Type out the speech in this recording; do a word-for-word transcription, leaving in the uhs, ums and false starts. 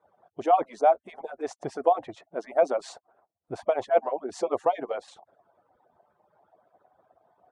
which argues that, even at this disadvantage as he has us, the Spanish admiral is still afraid of us.